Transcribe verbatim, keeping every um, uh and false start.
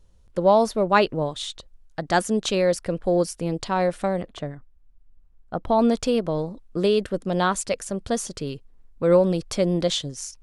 The walls were whitewashed. A dozen chairs composed the entire furniture. Upon the table, laid with monastic simplicity, were only tin dishes.